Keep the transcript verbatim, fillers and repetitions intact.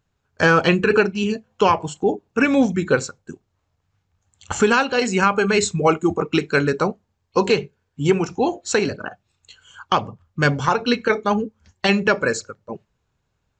Enter करती है तो आप उसको रिमूव भी कर सकते हो। फिलहाल गाइस यहां पे मैं स्मॉल के ऊपर क्लिक कर लेता हूं। ओके, ये मुझको सही लग रहा है। अब मैं बाहर क्लिक करता हूं, एंटर प्रेस करता हूं।